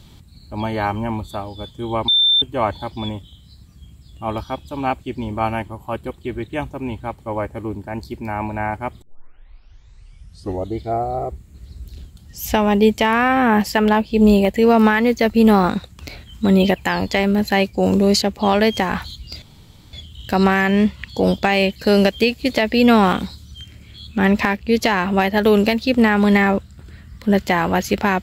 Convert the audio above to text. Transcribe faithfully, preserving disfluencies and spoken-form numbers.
ก็มายามยามมื้อเช้าก็ถือว่าสุดยอดครับมื้อนี้เอาละครับสำหรับคลิปนี้บ่าวนัดขอขอจบคลิปไปเพียงเท่านี้ครับก็ไว้ทะลุนกันคลิปหน้ามื้อหน้าครับสวัสดีครับสวัสดีจ้าสำหรับคลิปนี้ก็ถือว่ามันอยู่จ้าพี่น้องมื้อนี้ก็ตั้งใจมาใส่กุ้งโดยเฉพาะเลยจ้าก็มันกุ้งไปเครื่องกระติกอยู่จ้าพี่น้องมันคักอยู่จ้าไว้ทะลุนกันคลิปหน้ามื้อหน้าพุ่นละจ้าว่าสิพา